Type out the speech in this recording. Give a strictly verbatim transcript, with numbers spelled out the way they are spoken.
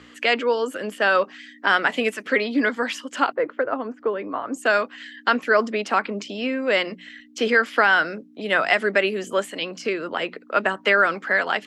schedules. And so um, I think it's a pretty universal topic for the homeschooling mom. So I'm thrilled to be talking to you and to hear from, you know, everybody who's listening to like about their own prayer life